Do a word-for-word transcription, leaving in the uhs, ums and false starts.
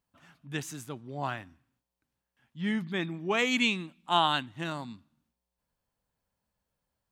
this is the one. You've been waiting on him.